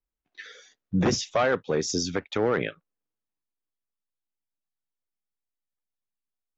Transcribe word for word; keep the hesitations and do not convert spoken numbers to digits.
This fireplace is Victorian.